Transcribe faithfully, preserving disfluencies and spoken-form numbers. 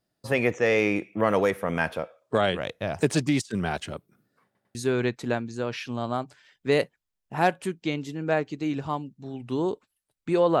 I think it's a run away from matchup. Right. Right. Yeah. It's a decent matchup. Bize öğretilen, bize aşılanan ve her Türk gencinin belki de ilham bulduğu bir olay.